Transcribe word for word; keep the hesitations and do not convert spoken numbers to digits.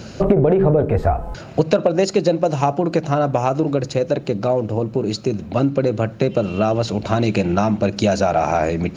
की बड़ी खबर के साथ उत्तर प्रदेश के जनपद हापुड़ के थाना बहादुरगढ़ क्षेत्र के गांव ढोलपुर स्थित बंद पड़े भट्टे पर रावस उठाने के नाम पर किया जा रहा है